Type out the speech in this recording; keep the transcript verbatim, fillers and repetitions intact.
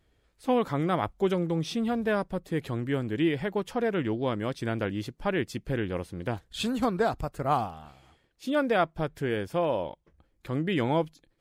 서울 강남 압구정동 신현대 아파트의 경비원들이 해고 철회를 요구하며 지난달 이십팔일 집회를 열었습니다. 신현대 아파트라. 신현대 아파트에서 경비 영업